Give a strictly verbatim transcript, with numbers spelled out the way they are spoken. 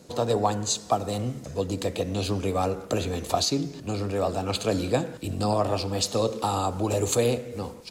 Porta deu anys perdent vol dir que aquest no és un rival precisament fàcil, no és un rival de la nostra lliga i no es resumeix tot a voler-ho fer, no.